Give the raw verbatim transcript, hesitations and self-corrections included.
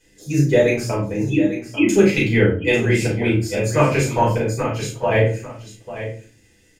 he's getting something. He he switched a gear in recent weeks. It's not just confidence, not just play.